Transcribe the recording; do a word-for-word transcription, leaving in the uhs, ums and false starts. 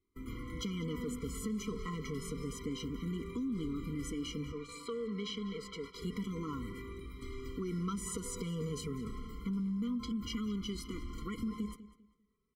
J N F is the central address of this vision and the only organization whose sole mission is to keep it alive. We must sustain Israel and the mounting challenges that threaten its